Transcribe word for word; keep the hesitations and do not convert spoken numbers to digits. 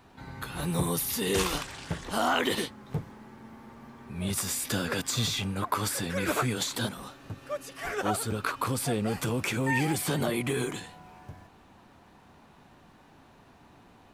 可能性はある。水スターが自身の個性に付与したのはおそらく個性の同居を許さないルール。